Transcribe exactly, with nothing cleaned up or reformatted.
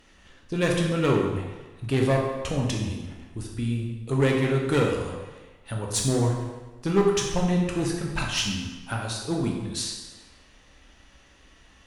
They left him alone and gave up taunting him with being a regular girl, and what's more, they looked upon it with compassion as a weakness.